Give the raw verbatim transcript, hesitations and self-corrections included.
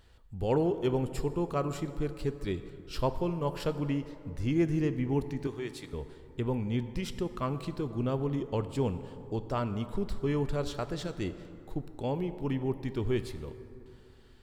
বড় এবং ছোট কারুশিল্পের ক্ষেত্রে সফল নকশাগুলি ধীরে ধীরে বিবর্তিত হয়েছিল এবং নির্দিষ্ট কাঙ্ক্ষিত গুণাবলী অর্জন ও তা নিখুঁত হয়ে ওঠার সাথে সাথে খুব কমই পরিবর্তিত হয়েছিল।